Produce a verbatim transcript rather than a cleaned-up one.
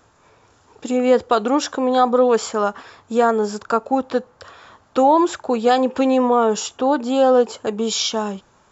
Привет, подружка меня бросила. Яна, за какую-то Томску я не понимаю, что делать, обещай.